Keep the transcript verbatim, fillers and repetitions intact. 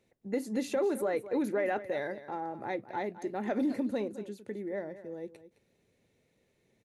This the show was like it was right up there. Um, I I did not have any complaints, which is pretty rare, I feel like.